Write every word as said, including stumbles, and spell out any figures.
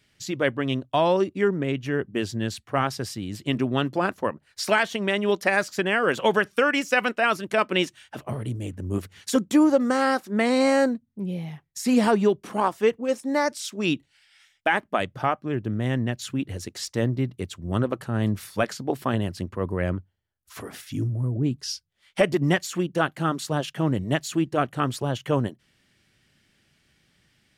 See, by bringing all your major business processes into one platform, slashing manual tasks and errors. Over thirty-seven thousand companies have already made the move. So do the math, man. Yeah. See how you'll profit with NetSuite. Backed by popular demand, NetSuite has extended its one-of-a-kind flexible financing program for a few more weeks. Head to netsuite.com slash Conan, netsuite.com slash Conan.